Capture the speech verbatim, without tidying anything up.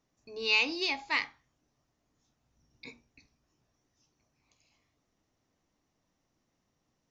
年夜饭。